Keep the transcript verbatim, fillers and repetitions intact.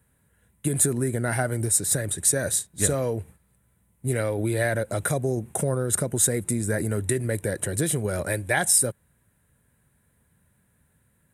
getting to the league and not having this the same success. Yeah. So, you know, we had a, a couple corners, couple safeties that, you know, didn't make that transition well. And that's stuff